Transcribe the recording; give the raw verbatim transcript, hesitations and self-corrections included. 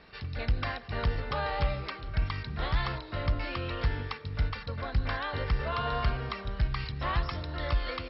the one I look for, passionately.